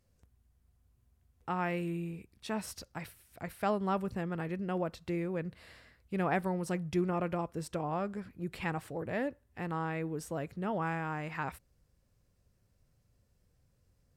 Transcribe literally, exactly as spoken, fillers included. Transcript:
I just, I, f- I fell in love with him and I didn't know what to do. And, you know, everyone was like, do not adopt this dog. You can't afford it. And I was like, no, I, I have